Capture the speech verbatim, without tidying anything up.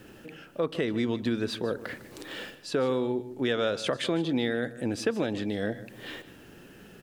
Okay, we will do this work. So we have a structural engineer and a civil engineer.